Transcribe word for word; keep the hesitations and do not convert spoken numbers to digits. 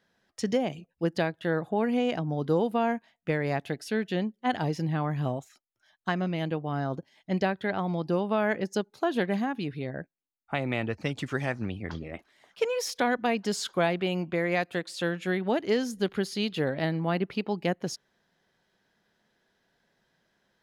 Today, with Doctor Jorge Almodovar, bariatric surgeon at Eisenhower Health. I'm Amanda Wild, and Doctor Almodovar, it's a pleasure to have you here. Hi, Amanda. Thank you for having me here today. Can you start by describing bariatric surgery? What is the procedure, and why do people get this?